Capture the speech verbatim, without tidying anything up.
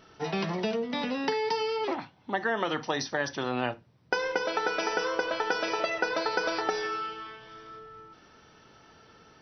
My grandmother plays faster than that.